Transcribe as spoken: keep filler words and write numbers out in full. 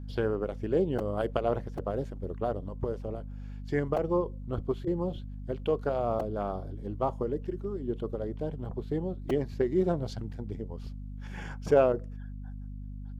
sé brasileño, hay palabras que se parecen, pero claro, no puedes hablar. Sin embargo, nos pusimos, él toca la- el bajo eléctrico y yo toco la guitarra, nos pusimos y enseguida nos entendimos. O sea,